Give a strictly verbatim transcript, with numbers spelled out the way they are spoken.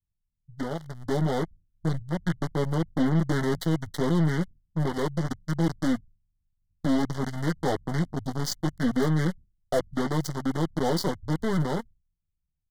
या हंगामात सर्व कीटकांना तोंड देण्याच्या विचाराने मला धडकी भरते. टोळधाडीने कापणी उद्ध्वस्त केल्याने आपल्याला झालेला त्रास आठवतोय ना?